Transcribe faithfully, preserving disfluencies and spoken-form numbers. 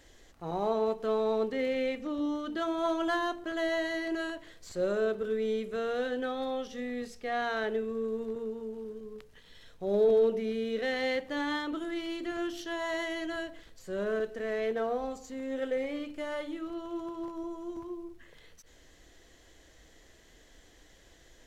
Entendez-vous dans la plaine ce bruit venant jusqu'à nous? On dirait un bruit de chaîne se traînant sur les cailloux.